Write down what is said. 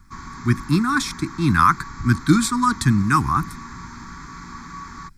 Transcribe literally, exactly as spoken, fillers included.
With Enosh to Enoch, Methuselah to Noah,